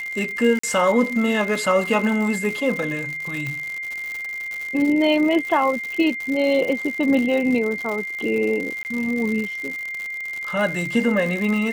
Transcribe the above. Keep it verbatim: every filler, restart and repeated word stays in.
एक साउथ में, अगर साउथ की आपने मूवीज देखी है पहले कोई? नहीं, मैं साउथ की इतने ऐसे फेमिलियर नहीं हूँ साउथ के मूवी से। हाँ देखी तो मैंने भी नहीं है,